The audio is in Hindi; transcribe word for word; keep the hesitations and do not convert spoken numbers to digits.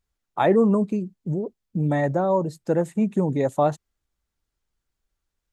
आई डोंट नो कि वो मैदा और इस तरफ ही क्यों गया फास्ट।